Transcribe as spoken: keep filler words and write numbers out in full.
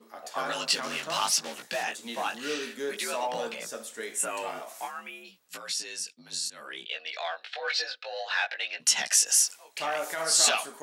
are relatively impossible to bet, but really good, we do have a bowl game. Substrate so, tile. Army versus Missouri in the Armed Forces Bowl happening in Texas. Okay. Tile countertops so,